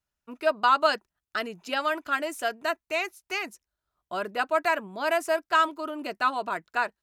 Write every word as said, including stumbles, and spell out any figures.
सामक्यो बाबत आनी जेवण खाणय सद्दां तेंच तेंच. अर्द्या पोटार मरसर काम करून घेता हो भाटकार.